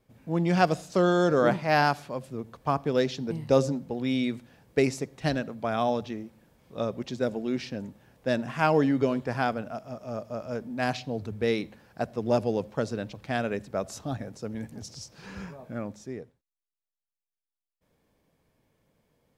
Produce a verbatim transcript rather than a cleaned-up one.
when you have a third or a half of the population that yeah. doesn't believe basic tenet of biology, uh, which is evolution, then how are you going to have an, a, a, a national debate at the level of presidential candidates about science? I mean, it's just, I don't see it.